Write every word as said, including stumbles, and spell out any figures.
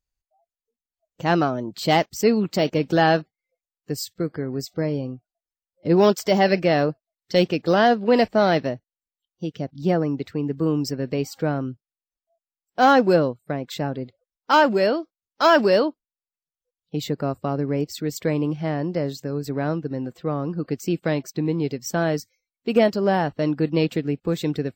"Come on, chaps, who'll take a glove?" The spruiker was braying. "Who wants to have a go? Take a glove, win a fiver," he kept yelling between the booms of a bass drum. "I will," Frank shouted. "I will! I will!" He shook off Father Rafe's restraining hand as those around them in the throng, who could see Frank's diminutive size, began to laugh and good-naturedly push him to the